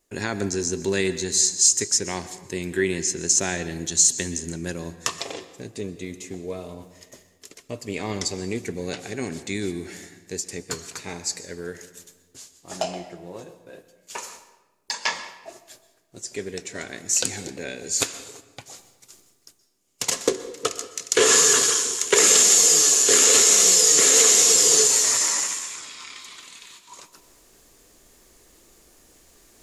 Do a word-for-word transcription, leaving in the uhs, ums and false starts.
What happens is the blade just sticks it off the ingredients to the side and just spins in the middle. That didn't do too well. I'll have to be honest, on the NutriBullet, I don't do this type of task ever on a NutriBullet, but let's give it a try and see how it does.